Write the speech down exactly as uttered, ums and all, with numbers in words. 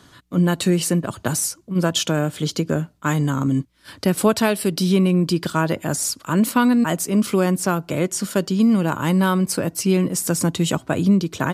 Und natürlich sind auch das umsatzsteuerpflichtige Einnahmen. Der Vorteil für diejenigen, die gerade erst anfangen, als Influencer Geld zu verdienen oder Einnahmen zu erzielen, ist, dass natürlich auch bei ihnen die kleinen